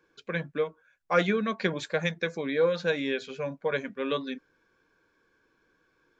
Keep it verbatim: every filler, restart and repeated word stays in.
Por ejemplo, hay uno que busca gente furiosa y esos son, por ejemplo, los